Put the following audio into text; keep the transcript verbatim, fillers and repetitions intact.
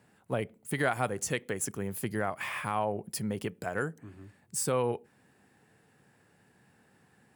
like figure out how they tick basically and figure out how to make it better. Mm-hmm. So